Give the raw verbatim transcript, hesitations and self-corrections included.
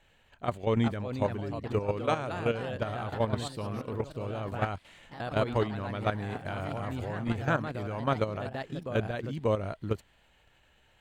افغانی در مقابل دلار در افغانستان رخ داده و پایین آمدن افغانی هم ادامه دارد. در این باره لطفاً